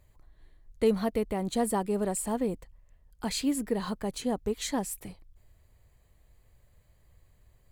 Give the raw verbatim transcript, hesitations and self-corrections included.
तेव्हा ते त्यांच्या जागेवर असावेत अशीच ग्राहकाची अपेक्षा असते.